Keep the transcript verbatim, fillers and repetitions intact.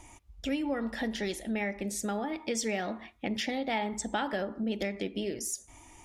Three warm countries, American Samoa, Israel, and Trinidad and Tobago, made their debuts.